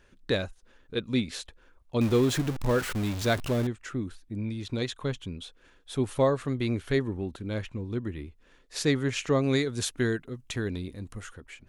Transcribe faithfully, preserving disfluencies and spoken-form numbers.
death, at least, on those who depart from the exact line of truth in these nice questions, so far from being favorable to national liberty, savors strongly of the spirit of tyranny and proscription.